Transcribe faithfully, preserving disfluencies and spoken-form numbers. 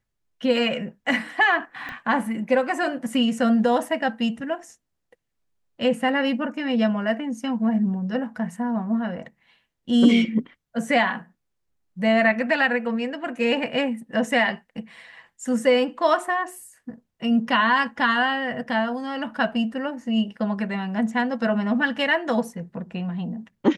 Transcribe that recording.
que así, creo que son, sí, son doce capítulos. Esa la vi porque me llamó la atención, pues el mundo de los casados, vamos a ver. Y, o sea, de verdad que te la recomiendo porque es, es, o sea, suceden cosas en cada, cada, cada uno de los capítulos y como que te va enganchando, pero menos mal que eran doce porque imagínate.